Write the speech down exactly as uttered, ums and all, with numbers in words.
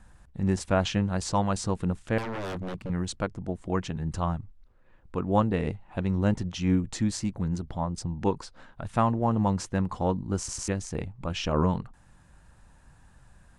In this fashion, I saw myself in a fair way of making a respectable fortune in time. But one day, having lent a Jew two sequins upon some books, I found one amongst them called Les Sièges by Charon.